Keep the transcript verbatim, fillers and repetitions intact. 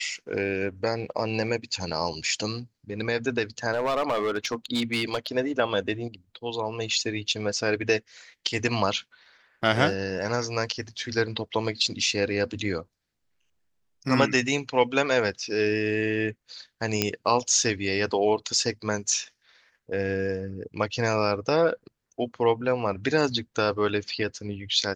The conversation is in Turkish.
Ee, ben anneme bir tane almıştım. Benim evde de bir tane var ama böyle çok iyi bir makine değil ama dediğim gibi toz alma işleri için vesaire bir de kedim var. Aha. Ee, en azından kedi tüylerini toplamak için işe yarayabiliyor. Ama Hmm. dediğim problem evet ee, hani alt seviye ya da orta segment ee, makinelerde o problem var. Birazcık daha böyle fiyatını yükselt